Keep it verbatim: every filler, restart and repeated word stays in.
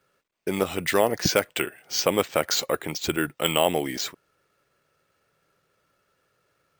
In the hadronic sector, some effects are considered anomalies.